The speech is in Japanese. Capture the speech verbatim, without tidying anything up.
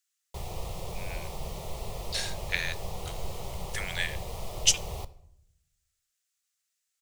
うん、えーっとでもねちょっ